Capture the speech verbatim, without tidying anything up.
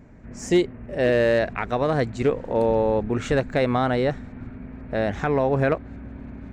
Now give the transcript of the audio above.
si caqabadaha jiro oo bulshada ka imaanaya xal loogu helo